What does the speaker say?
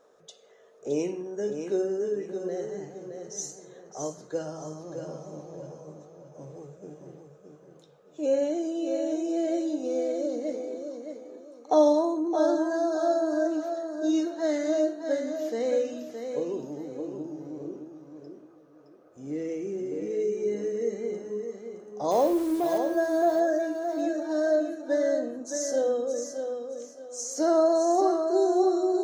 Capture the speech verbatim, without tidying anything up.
in the goodness of God. Yeah, yeah, yeah, yeah. All my life you have been faithful. Yeah, yeah, yeah. All my life you have been so, so, so.